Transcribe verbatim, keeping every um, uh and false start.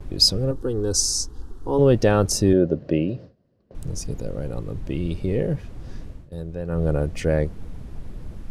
So I'm going to bring this all the way down to the B. Let's get that right on the B here. And then I'm going to drag